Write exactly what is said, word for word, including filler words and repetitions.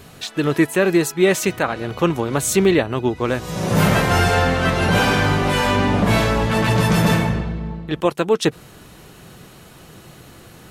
Del notiziario di S B S Italian, con voi Massimiliano Gugole. Il portavoce